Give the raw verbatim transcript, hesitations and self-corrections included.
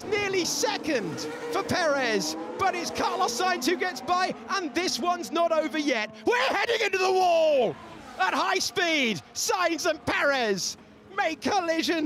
Nearly second for Perez, but it's Carlos Sainz who gets by, and this one's not over yet. We're heading into the wall at high speed. Sainz and Perez make collision.